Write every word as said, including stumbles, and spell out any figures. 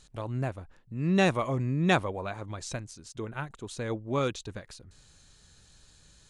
and I'll never, never, oh never will I have my senses do an act or say a word to vex him.